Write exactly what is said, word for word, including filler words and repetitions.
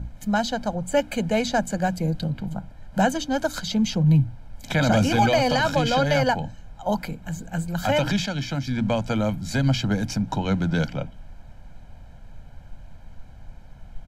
מה שאתה רוצה כדי שההצגה תהיה יותר טובה. ואז יש שני תרחישים שונים. כן, אבל זה לא התרחיש שהיה פה. אוקיי, אז, אז לכן... התרחיש הראשון שדיברת עליו, זה מה שבעצם קורה בדרך כלל.